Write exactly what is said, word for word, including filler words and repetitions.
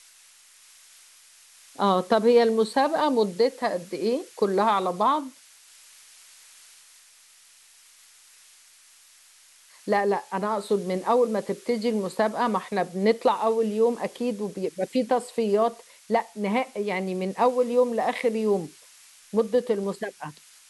اه، طب هي المسابقة مدتها قد ايه كلها على بعض؟ لا لا، انا اقصد من اول ما تبتدي المسابقة، ما احنا بنطلع اول يوم اكيد وبيبقى في تصفيات. لا، نهائي يعني من اول يوم لاخر يوم مدة المسابقة.